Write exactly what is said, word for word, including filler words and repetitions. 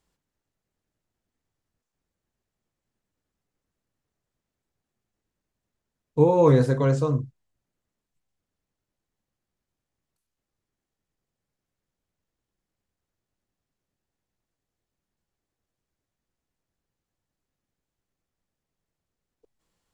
Oh, ya sé cuáles son.